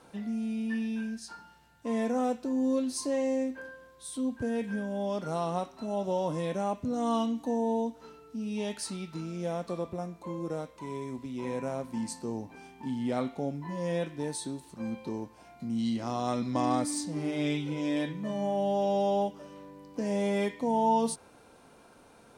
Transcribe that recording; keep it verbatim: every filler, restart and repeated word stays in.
Era dulce, superior a todo, era blanco y exhibía toda blancura que hubiera visto. Y al comer de su fruto, mi alma se llenó de gozo.